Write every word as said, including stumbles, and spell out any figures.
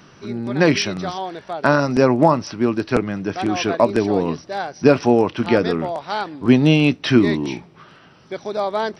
nations, and their wants will determine the future of the world. Therefore, together, we need to